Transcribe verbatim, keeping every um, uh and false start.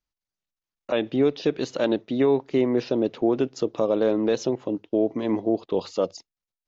Ein Biochip ist eine biochemische Methode zur parallelen Messung von Proben im Hochdurchsatz.